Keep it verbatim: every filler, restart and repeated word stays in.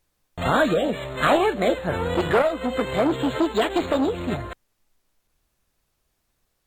Oh, yes, I have met her. The girl who pretends to seek Yakistanicia.